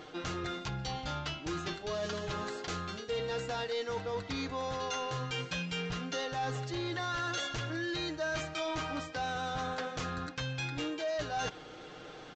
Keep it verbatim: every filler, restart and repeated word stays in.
Luis fue a los de Nazareno cautivo, de las chinas lindas con fustán.